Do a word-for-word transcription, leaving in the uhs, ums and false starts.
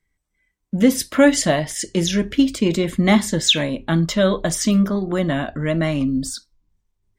This process is repeated if necessary until a single winner remains.